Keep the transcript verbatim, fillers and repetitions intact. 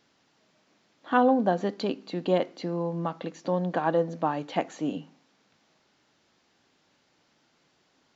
How Long Does IT Take to get to Mugliston Gardens By Taxi